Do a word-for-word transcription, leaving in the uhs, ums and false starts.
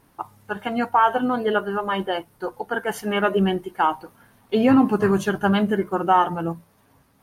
Perché mio padre non gliel'aveva mai detto, o perché se n'era dimenticato, e io non potevo certamente ricordarmelo.